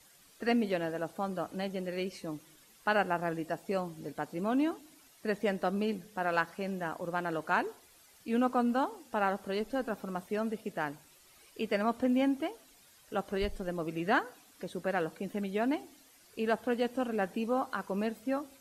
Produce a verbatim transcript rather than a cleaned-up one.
tres millones de los fondos Next Generation para la rehabilitación del patrimonio, trescientos mil para la agenda urbana local y uno coma dos para los proyectos de transformación digital. Y tenemos pendientes los proyectos de movilidad, que superan los quince millones, y los proyectos relativos a comercio